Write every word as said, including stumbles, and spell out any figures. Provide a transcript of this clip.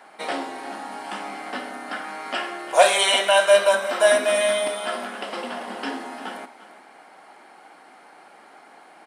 भयेनदनन्दने